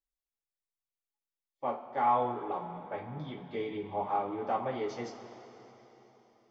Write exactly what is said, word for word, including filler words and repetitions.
佛教林炳炎紀念學校要搭乜嘢車先